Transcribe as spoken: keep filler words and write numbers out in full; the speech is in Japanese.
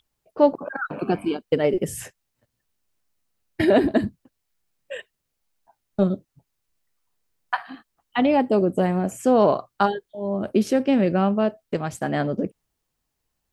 高校から部活やってないです。うん、ありがとうございます。そう、あの、一生懸命頑張ってましたね、あの時。